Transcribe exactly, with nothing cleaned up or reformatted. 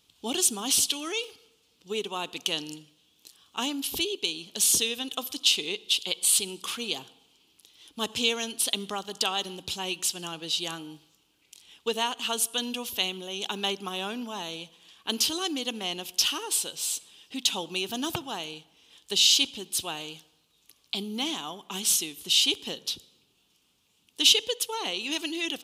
What is my story? Where do I begin? I am Phoebe, a servant of the church at Cenchrea. My parents and brother died in the plagues when I was young. Without husband or family, I made my own way until I met a man of Tarsus who told me of another way, the shepherd's way. And now I serve the shepherd. The shepherd's way, you haven't heard of